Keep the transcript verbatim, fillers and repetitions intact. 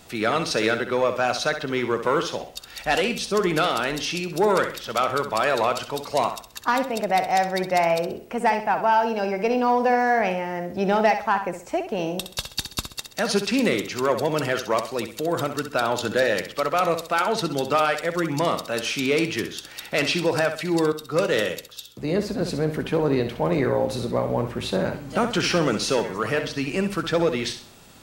fiance undergo a vasectomy reversal. At age thirty-nine, she worries about her biological clock. I think of that every day because I thought, well, you know, you're getting older and you know that clock is ticking. As a teenager, a woman has roughly four hundred thousand eggs, but about one thousand will die every month as she ages, and she will have fewer good eggs. The incidence of infertility in twenty-year-olds is about one percent. Doctor Sherman Silver heads the infertility